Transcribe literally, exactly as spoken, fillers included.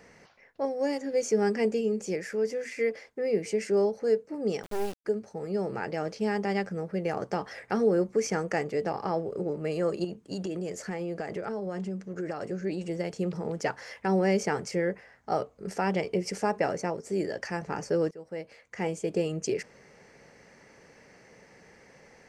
哦，我也特别喜欢看电影解说，就是因为有些时候会不免会跟朋友嘛聊天啊，大家可能会聊到，然后我又不想感觉到啊，我我没有一一点点参与感，就啊，我完全不知道，就是一直在听朋友讲，然后我也想其实呃发展呃去发表一下我自己的看法，所以我就会看一些电影解说。